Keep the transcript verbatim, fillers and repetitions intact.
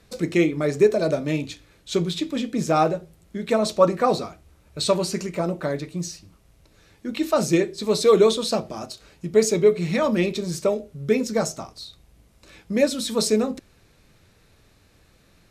Expliquei mais detalhadamente sobre os tipos de pisada e o que elas podem causar. É só você clicar no card aqui em cima. E o que fazer se você olhou seus sapatos e percebeu que realmente eles estão bem desgastados. Mesmo se você não